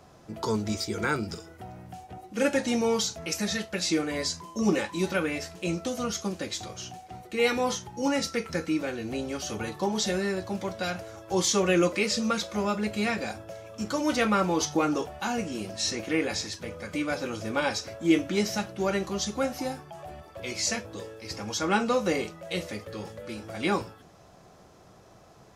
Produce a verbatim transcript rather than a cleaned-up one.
condicionando. Repetimos estas expresiones una y otra vez en todos los contextos. Creamos una expectativa en el niño sobre cómo se debe comportar o sobre lo que es más probable que haga. ¿Y cómo llamamos cuando alguien se cree las expectativas de los demás y empieza a actuar en consecuencia? Exacto, estamos hablando de efecto Pigmalión.